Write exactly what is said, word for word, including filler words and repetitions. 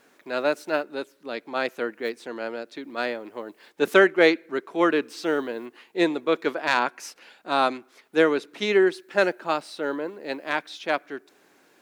Now, that's not that's like my third great sermon. I'm not tooting my own horn. The third great recorded sermon in the book of Acts, um, there was Peter's Pentecost sermon in Acts chapter two.